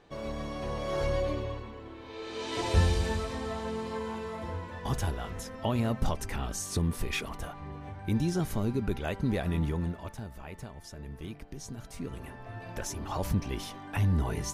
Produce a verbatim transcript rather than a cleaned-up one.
Otterland, euer Podcast zum Fischotter. In dieser Folge begleiten wir einen jungen Otter weiter auf seinem Weg bis nach Thüringen, das ihm hoffentlich ein neues